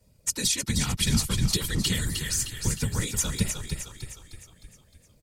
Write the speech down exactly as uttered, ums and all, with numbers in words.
The shipping options for different carriers with the rates updated.